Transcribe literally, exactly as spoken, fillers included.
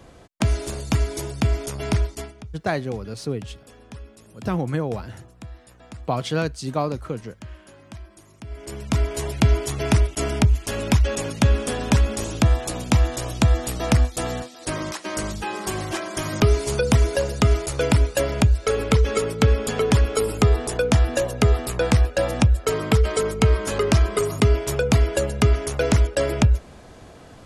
是带着我的 Switch 的，但我没有玩，保持了极高的克制。